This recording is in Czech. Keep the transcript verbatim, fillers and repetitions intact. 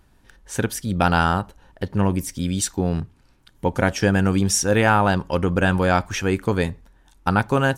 Srbský banát, etnologický výzkum. Pokračujeme novým seriálem o dobrém vojáku Švejkovi. A nakonec